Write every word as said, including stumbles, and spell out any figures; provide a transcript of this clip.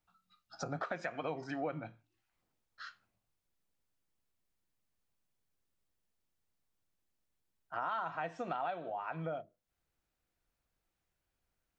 真的快想不到东西问了。啊，还是拿来玩的。